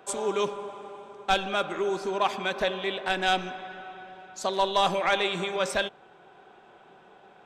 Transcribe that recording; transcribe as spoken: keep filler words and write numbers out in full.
رسوله المبعوث رحمة للأنام صلى الله عليه وسلم